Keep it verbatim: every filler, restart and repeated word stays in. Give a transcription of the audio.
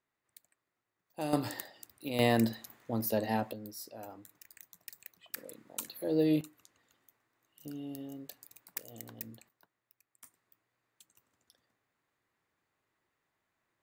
Um, and once that happens, um, should wait momentarily, and then